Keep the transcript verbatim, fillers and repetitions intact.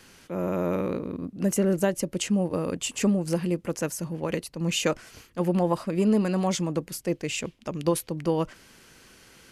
націоналізація, чому, чому взагалі про це все говорять? Тому що в умовах війни ми не можемо допустити, щоб там доступ до